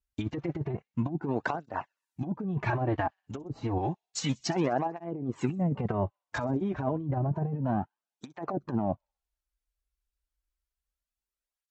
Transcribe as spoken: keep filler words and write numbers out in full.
いてててて、僕を噛んだ。僕に噛まれた。どうしよう。ちっちゃいアマガエルに過ぎないけど、かわいい顔に騙されるな。痛かったの。